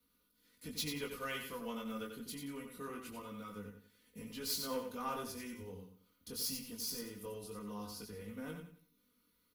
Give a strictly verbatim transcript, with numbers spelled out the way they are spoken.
Continue to pray for one another. Continue to encourage one another. And just know God is able to seek and save those that are lost today. Amen?